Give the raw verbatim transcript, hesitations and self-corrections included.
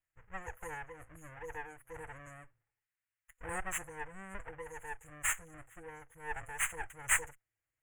whether they're new or whether they can scan a Q R code and go straight to our set of